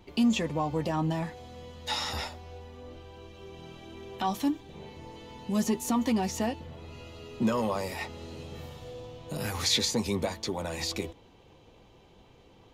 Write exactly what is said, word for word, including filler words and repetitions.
injured while we're down there. Alphen? Was it something I said? No, I... I was just thinking back to when I escaped